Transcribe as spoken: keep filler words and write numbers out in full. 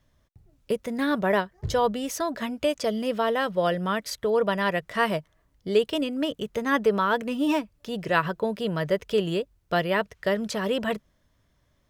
इतना बड़ा चौबीसों घंटे चलने वाला वॉलमार्ट स्टोर बना रखा है, लेकिन इनमें इतना दिमाग नहीं है कि ग्राहकों की मदद के लिए पर्याप्त कर्मचारी भर्ती